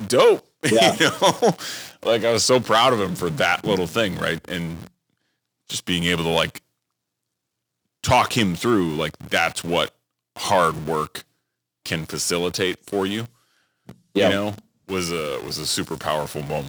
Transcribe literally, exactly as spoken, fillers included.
dope. Yeah. You know? Like, I was so proud of him for that little thing, right? And just being able to, like, talk him through, like, that's what hard work can facilitate for you. Yeah. You know, was a was a super powerful moment.